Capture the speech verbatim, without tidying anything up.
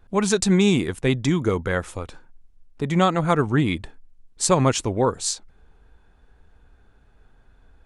What is it to me if they do go barefoot? They do not know how to read. So much the worse.